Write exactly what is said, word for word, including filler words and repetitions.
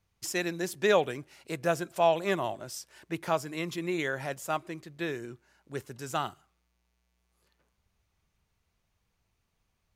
sit in this building, it doesn't fall in on us because an engineer had something to do with the design.